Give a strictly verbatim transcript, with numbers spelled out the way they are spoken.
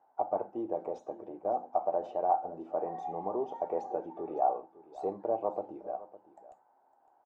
A partir d'aquesta crida apareixerà en diferents números aquesta editorial, sempre repetida.